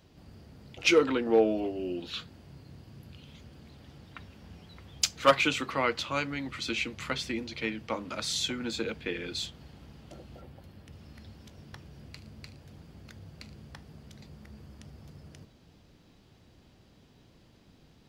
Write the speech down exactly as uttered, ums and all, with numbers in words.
Juggling rolls. Fractures require timing, precision. Press the indicated button as soon as it appears.